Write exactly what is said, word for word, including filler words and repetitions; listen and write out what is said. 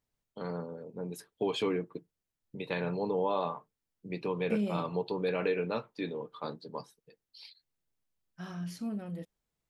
うん、なんですか、交渉力みたいなものは認める、あ、ええ。求められるなっていうのは感じますね。ああ、そうなんです